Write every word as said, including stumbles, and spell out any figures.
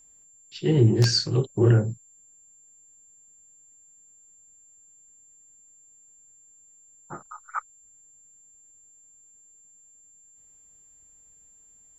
Que isso, loucura.